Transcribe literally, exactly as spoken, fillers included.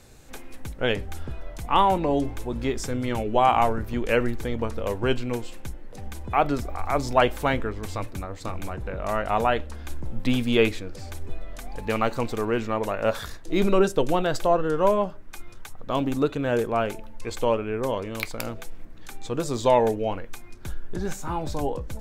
Hey, I don't know what gets in me on why I review everything but the originals. I just I just like flankers or something or something like that. All right, I like deviations. And then when I come to the original, I'm like, ugh. Even though this is the one that started it all, I don't be looking at it like it started it all. You know what I'm saying? So this is Zara Wanted. It just sounds so